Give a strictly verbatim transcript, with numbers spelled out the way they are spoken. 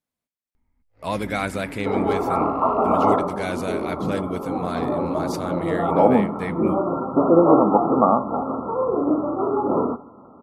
All the guys I came in with, and the majority of the guys I, I played with in my in my time here, you know, they they moved.